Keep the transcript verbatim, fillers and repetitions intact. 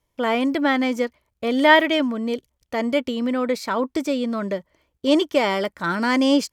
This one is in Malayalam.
ക്ലയൻറ് മാനേജർ എല്ലാരുടെയും മുന്നിൽ തൻറെ ടീമിനോട് ഷൗട്ട് ചെയ്യുന്നോണ്ട് എനിക്ക് അയാളെ കാണാനേ ഇഷ്ടല്ല.